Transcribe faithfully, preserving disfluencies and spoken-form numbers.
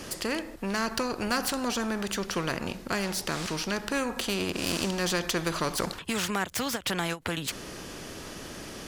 na to, na co możemy być uczuleni, a więc tam różne pyłki i inne rzeczy wychodzą. Już w marcu zaczynają pylić.